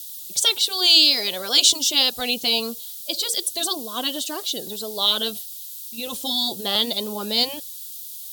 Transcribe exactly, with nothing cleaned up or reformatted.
sexually or in a relationship or anything. It's just, it's there's a lot of distractions. There's a lot of beautiful men and women